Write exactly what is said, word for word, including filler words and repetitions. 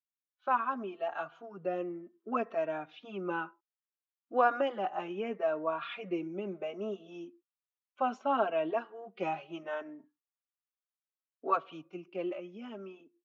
فعمل أفودا وترافيما، وملأ يد واحد من بنيه فصار له كاهنا. وفي تلك الأيام